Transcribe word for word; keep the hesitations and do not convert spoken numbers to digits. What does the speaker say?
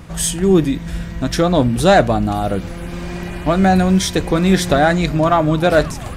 su ljudi, znači ono, zajeban narod. On mene unište ko ništa, ja njih moram udarati